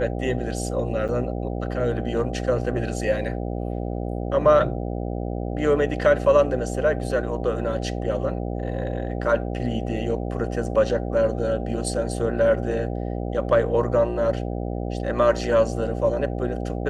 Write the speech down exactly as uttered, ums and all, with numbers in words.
Evet diyebiliriz. Onlardan mutlaka öyle bir yorum çıkartabiliriz yani. Ama biyomedikal falan da mesela güzel. O da öne açık bir alan. Ee, kalp piliydi, yok protez bacaklarda, biyosensörlerde, yapay organlar, işte M R cihazları falan hep böyle tıp ve